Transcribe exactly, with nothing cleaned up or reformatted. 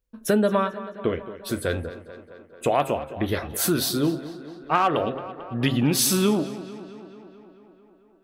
真的吗？对，是真的。爪爪两次失误，阿龙零失误。